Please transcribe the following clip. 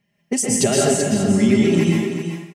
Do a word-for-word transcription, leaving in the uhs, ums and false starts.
This doesn't really